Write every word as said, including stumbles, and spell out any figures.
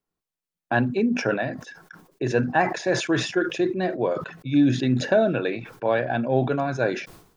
An intranet is an access-restricted network used internally by an organization.